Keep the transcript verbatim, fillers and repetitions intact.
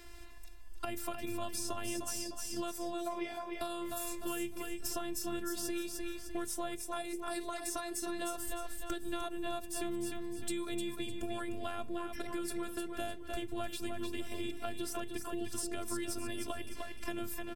I fucking love science level of like science literacy, where it's like I, I like science enough, but not enough to do any of the boring lab work that goes with it that people actually really hate. I just like the cool discoveries and the like kind of